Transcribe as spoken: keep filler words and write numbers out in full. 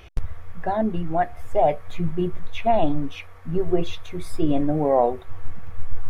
Gandhi once said to be the change you wish to see in the world.